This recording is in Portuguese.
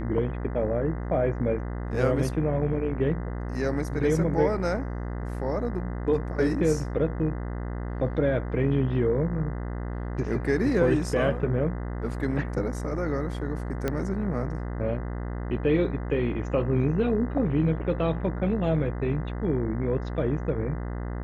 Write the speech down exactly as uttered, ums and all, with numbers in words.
grande que tá lá e faz, mas é realmente uma... não arruma ninguém. E é uma experiência uma boa, vez. né? Fora do, do país. Certeza, pra tudo. Só pra aprende o idioma. Eu queria isso. Mesmo. Eu fiquei muito interessado agora, chegou, fiquei até mais animado. É. E tem, e tem Estados Unidos é um que eu vi, né? Porque eu tava focando lá, mas tem, tipo, em outros países também.